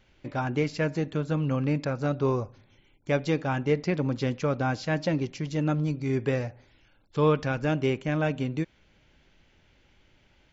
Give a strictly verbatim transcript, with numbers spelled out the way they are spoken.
Gandhi Shazi Tuzum Noni Tazando, Gabje Gandhi Tiramujan Choda, Shachangi Chujinam Nigube, So Tazan de Kanla Gindu.